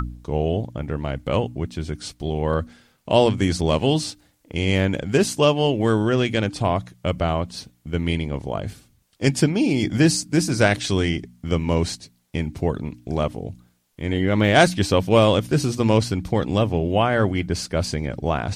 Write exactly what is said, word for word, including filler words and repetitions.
goal under my belt, which is explore all of these levels. And this level, we're really going to talk about the meaning of life. And to me, this this is actually the most important level. And you may ask yourself, well, if this is the most important level, why are we discussing it last?